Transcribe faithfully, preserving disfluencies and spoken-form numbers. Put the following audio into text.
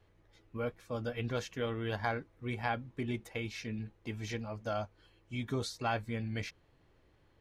Worked for the Industrial Rehabilitation Division of the Yugoslavian Mission.